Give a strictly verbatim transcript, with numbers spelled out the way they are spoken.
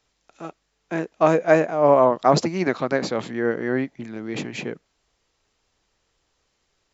uh, I I I oh, I was thinking in the context of you're you're in a relationship.